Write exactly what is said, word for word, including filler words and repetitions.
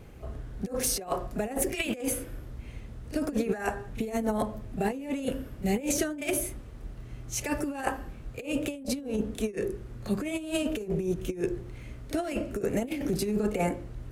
読書、バラ作りです。特技はピアノ、バイオリン、ナレーションです。資格は英検準いっ級、国連英検 ビー 級、トーイックななひゃくじゅうごてん、